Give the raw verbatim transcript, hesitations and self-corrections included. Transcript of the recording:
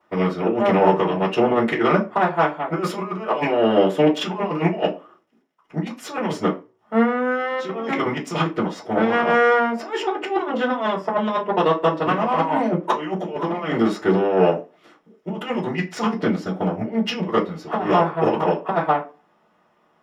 あのですね、大きなお墓が、まあ、長男系がね。はいはいはい。で、それで、あのー、その千葉でも、みっつありますね。へー。千葉駅がみっつ入ってます、このお墓。へー。最初は長男次男三男とかだったんじゃないかな。なんかよくわからないんですけど、もうとにかくみっつ入ってるんですね。この門中墓って言うんですよ。はいはいはい。お墓は。はいはい。